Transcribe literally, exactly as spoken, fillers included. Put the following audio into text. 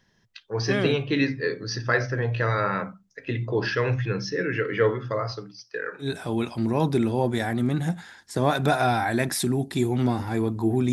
Você tem Hum, aqueles, eh, você faz também aquela, aquele colchão financeiro? Já, já ouviu falar sobre esse termo? او الامراض اللي هو بيعاني منها، سواء بقى علاج سلوكي هم هيوجهوا